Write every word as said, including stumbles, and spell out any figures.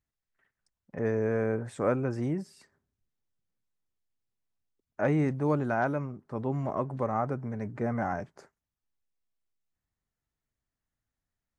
آه سؤال لذيذ. أي دول العالم تضم أكبر عدد من الجامعات؟